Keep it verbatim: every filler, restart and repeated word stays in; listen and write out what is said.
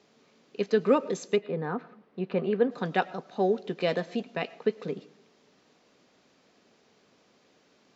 If the group is big enough, you can even conduct a poll to gather feedback quickly.